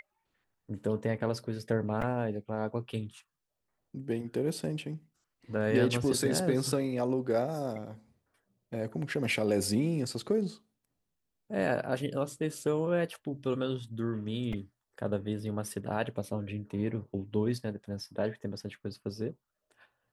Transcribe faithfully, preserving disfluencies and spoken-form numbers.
Então tem aquelas coisas termais, aquela água quente. Bem interessante, hein? Daí E aí, tipo, vocês é, pensam em alugar, é, como que chama? Chalezinho, essas coisas? é, a gente, nossa intenção é, tipo, pelo menos dormir cada vez em uma cidade, passar um dia inteiro, ou dois, né, dependendo da cidade, porque tem bastante coisa a fazer.